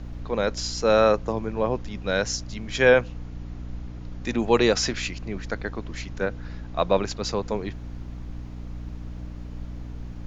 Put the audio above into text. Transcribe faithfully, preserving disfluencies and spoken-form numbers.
konec toho minulého týdne s tím, že ty důvody asi všichni už tak jako tušíte a bavili jsme se o tom i